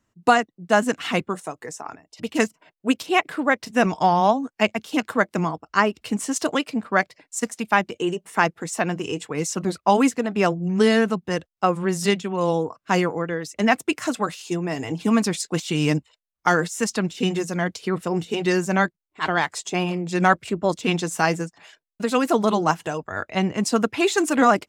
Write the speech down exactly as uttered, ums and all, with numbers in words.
but doesn't hyper-focus on it. Because we can't correct them all. I, I can't correct them all. But I consistently can correct sixty-five to eighty-five percent of the H-waves. So there's always going to be a little bit of residual higher orders. And that's because we're human, and humans are squishy, and our system changes, and our tear film changes, and our cataracts change, and our pupil changes sizes. There's always a little left over. And, and so the patients that are like,